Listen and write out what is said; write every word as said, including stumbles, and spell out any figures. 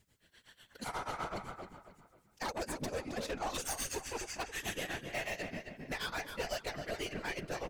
That wasn't doing much at all. And now I feel like I'm really in my adult